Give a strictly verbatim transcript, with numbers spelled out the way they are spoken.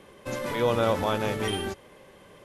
We all know what my name is.